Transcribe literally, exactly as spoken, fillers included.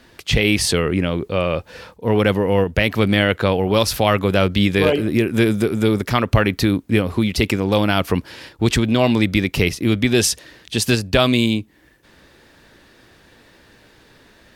Chase or you know uh, or whatever, or Bank of America or Wells Fargo, that would be the, right. the, the, the the the counterparty to you know who you're taking the loan out from, which would normally be the case. It would be this just this dummy